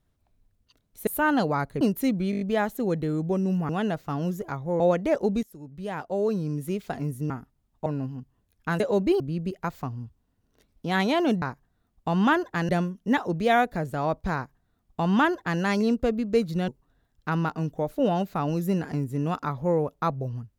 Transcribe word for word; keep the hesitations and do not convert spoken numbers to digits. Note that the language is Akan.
Sana waka nti biribi ase wɔ dawubo no mu a na fa unzi ahoro ɔwɔ dɛ obi so obi a ɔwɔ nyimdze fa nzima ɔno ho anse obi biribi afa ho yanya no da ɔman andam na obiara kaza ɔpa ɔman anan nyimpa bi begyina ama nkrɔfo wɔn fa unzi na nzino ahoro abɔ ho.